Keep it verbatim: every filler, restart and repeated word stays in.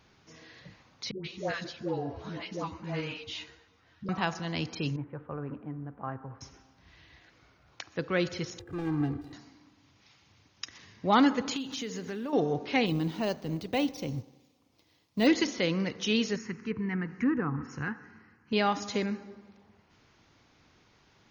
to thirty-four, and it's on page one thousand eighteen if you're following in the Bibles. The greatest commandment. One of the teachers of the law came and heard them debating. Noticing that Jesus had given them a good answer, he asked him,